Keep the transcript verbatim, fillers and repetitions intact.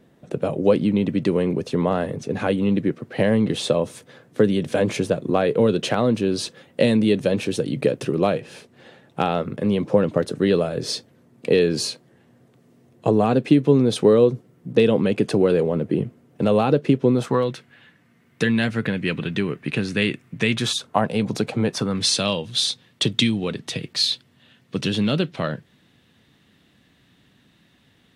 about what you need to be doing with your mind and how you need to be preparing yourself for the adventures that life, or the challenges and the adventures that you get through life. Um, and the important part to realize is a lot of people in this world, they don't make it to where they want to be. And a lot of people in this world, they're never going to be able to do it because they, they just aren't able to commit to themselves to do what it takes. But there's another part